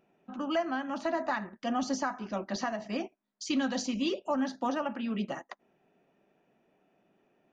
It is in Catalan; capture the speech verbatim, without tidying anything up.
El problema no serà tant que no se sàpiga el que s'ha de fer, sinó decidir on es posa la prioritat.